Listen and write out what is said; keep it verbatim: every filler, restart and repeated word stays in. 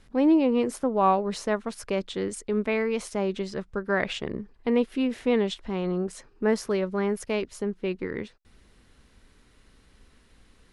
Leaning against the wall were several sketches in various stages of progression, and a few finished paintings, mostly of landscapes and figures.